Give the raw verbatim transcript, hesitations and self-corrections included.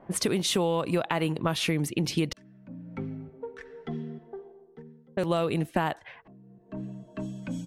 to ensure you're adding mushrooms into your diet. So low in fat.